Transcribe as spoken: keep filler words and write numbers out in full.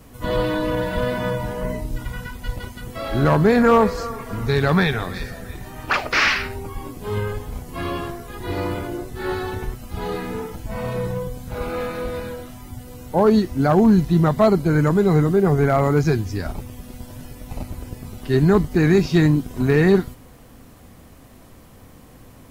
Lo menos de lo menos. Hoy la última parte de lo menos de lo menos de la adolescencia. Que no te dejen leer